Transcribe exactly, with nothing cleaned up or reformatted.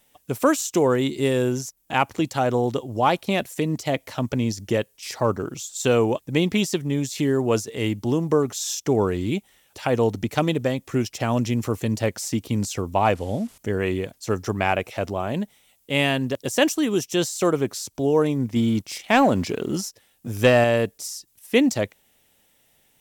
The first story is aptly titled, Why Can't FinTech Companies Get Charters? So the main piece of news here was a Bloomberg story titled, Becoming a Bank Proves Challenging for FinTech Seeking Survival. Very sort of dramatic headline. And essentially it was just sort of exploring the challenges that FinTech